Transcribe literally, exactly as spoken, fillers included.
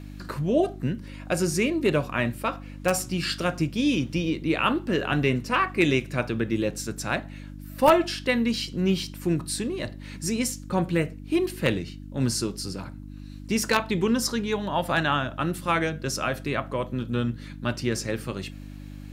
Quoten, also sehen wir doch einfach, dass die Strategie, die die Ampel an den Tag gelegt hat über die letzte Zeit, vollständig nicht funktioniert. Sie ist komplett hinfällig, um es so zu sagen. Dies gab die Bundesregierung auf eine Anfrage des AfD-Abgeordneten Matthias Helfferich